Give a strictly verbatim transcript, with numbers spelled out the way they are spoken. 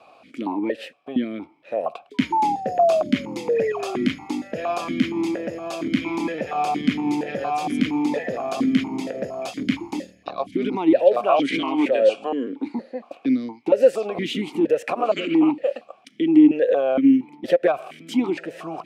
Klar, aber ich bin ja hart. Ich würde mal die Aufnahme scharf schalten. Genau. Das ist so eine Geschichte, das kann man aber in den, in den ähm, ich habe ja tierisch geflucht.